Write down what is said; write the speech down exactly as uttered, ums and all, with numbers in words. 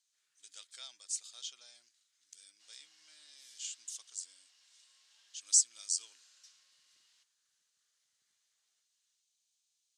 בדרכם, בהצלחה שלהם, והם באים, יש מופע כזה שמנסים לעזור לו.